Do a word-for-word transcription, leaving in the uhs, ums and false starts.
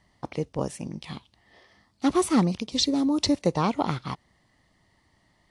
تبلت بازی میکرد. نفس عمیقی کشیدم و چفت در رو عقب.